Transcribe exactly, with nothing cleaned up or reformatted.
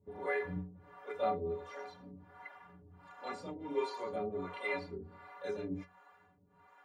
away without little treatment. When someone goes to a battle with cancer, as I'm